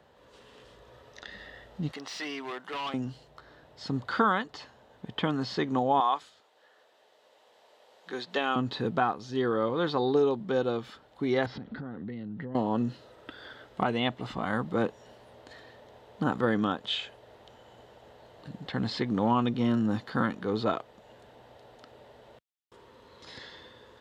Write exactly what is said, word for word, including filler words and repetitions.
You can see we're drawing some current. We turn the signal off. It goes down to about zero. There's a little bit of quiescent current being drawn by the amplifier, but not very much. Turn the signal on again, the current goes up.